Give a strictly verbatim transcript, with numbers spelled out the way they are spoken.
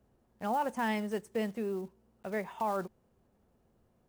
And a lot of times it's been through a very hard